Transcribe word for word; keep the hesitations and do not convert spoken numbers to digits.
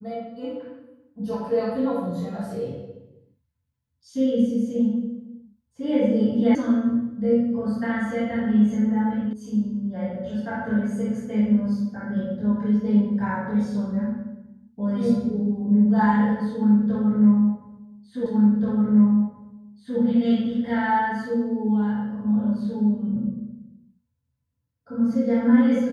Yo creo que no funciona así. Sí, sí, sí. Sí, es, y, y son de constancia también seguramente, sí, y hay otros factores externos también propios de cada persona o de su Ujú. lugar o de su entorno, su genética, su, ah, como su, ¿cómo se llama esto?